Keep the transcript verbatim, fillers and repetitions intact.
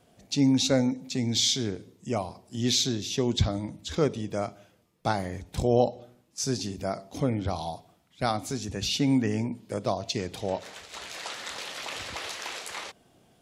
今生今世要一世修成，彻底的摆脱自己的困扰，让自己的心灵得到解脱。